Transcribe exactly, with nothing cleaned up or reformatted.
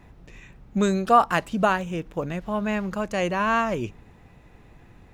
มึงก็อธิบายเหตุผลให้พ่อแม่มึงเข้าใจได้